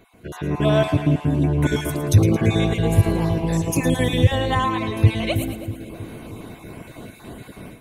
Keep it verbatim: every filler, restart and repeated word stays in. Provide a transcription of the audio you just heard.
To realize it.